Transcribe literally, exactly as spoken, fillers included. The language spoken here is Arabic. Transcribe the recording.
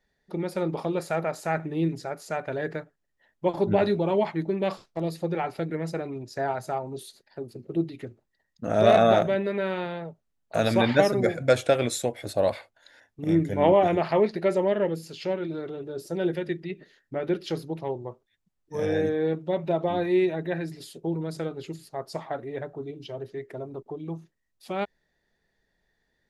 ممكن مثلا بخلص ساعات على الساعه اتنين، ساعات الساعه تلاتة، باخد بعضي مم. وبروح، بيكون بقى خلاص فاضل على الفجر مثلا ساعه، ساعه ونص، في الحدود دي كده. ببدا بقى انا ان انا انا من الناس اتسحر اللي و... بحب اشتغل الصبح صراحة. مم، ما يمكن. هو انا حاولت كذا مره، بس الشهر ال- السنه اللي فاتت دي ما قدرتش اظبطها والله. آه، وببدا بقى ايه، اجهز للسحور مثلا، اشوف هتسحر ايه، هاكل ايه، مش عارف ايه الكلام ده كله.